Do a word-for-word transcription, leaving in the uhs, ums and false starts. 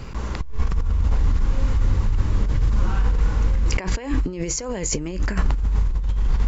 кафе невеселая семейка